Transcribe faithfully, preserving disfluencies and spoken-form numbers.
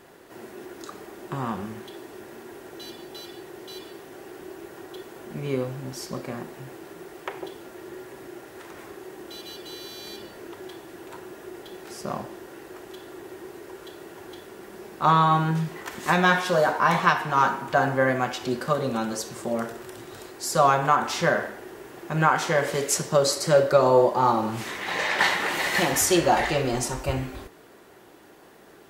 um, view. Let's look at. So, um, I'm actually, I have not done very much decoding on this before, so I'm not sure. I'm not sure if it's supposed to go, um, can't see that. Give me a second.